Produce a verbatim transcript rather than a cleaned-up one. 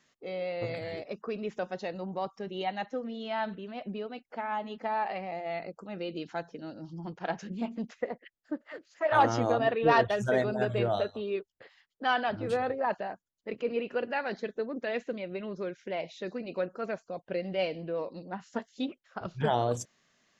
e, Ok. e quindi sto facendo un botto di anatomia, bime- biomeccanica e, e come vedi, infatti non, non ho imparato niente, però ci Ah, sono no, io non arrivata ci al sarei mai secondo arrivato. tentativo. No, no, ci Non sono ci- arrivata perché mi ricordavo a un certo punto, adesso mi è venuto il flash, quindi qualcosa sto apprendendo, una fatica, però. No, sì.